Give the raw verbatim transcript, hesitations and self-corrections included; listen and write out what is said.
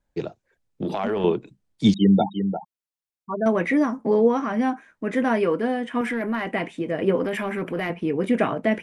了，五花肉一斤吧。好的，我知道，我我好像我知道有的超市卖带皮的，有的超市不带皮，我去找带皮